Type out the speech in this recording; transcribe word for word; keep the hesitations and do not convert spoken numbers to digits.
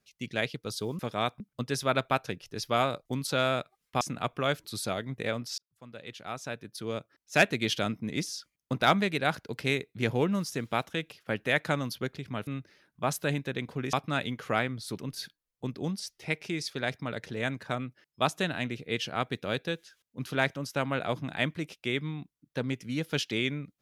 die gleiche Person verraten. Und das war der Patrick. Das war unser passender Ablauf zu sagen, der uns von der H R-Seite zur Seite gestanden ist. Und da haben wir gedacht, okay, wir holen uns den Patrick, weil der kann uns wirklich mal, was da hinter den Kulissen Partner in Crime so und, und uns Techies vielleicht mal erklären kann, was denn eigentlich H R bedeutet und vielleicht uns da mal auch einen Einblick geben, damit wir verstehen,